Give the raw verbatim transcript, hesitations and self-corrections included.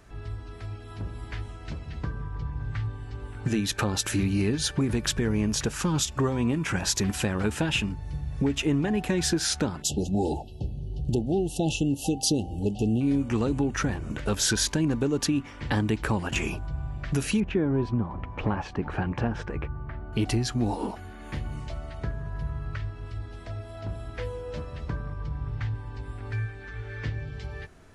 These past few years, we've experienced a fast-growing interest in Pharaoh fashion, which in many cases starts with wool. The wool fashion fits in with the new global trend of sustainability and ecology. The future is not plastic fantastic, it is wool.